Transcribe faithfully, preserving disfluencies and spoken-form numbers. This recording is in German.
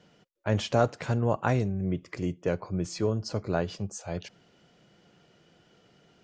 Ein Staat kann nur ein Mitglied der Kommission zur gleichen Zeit stellen.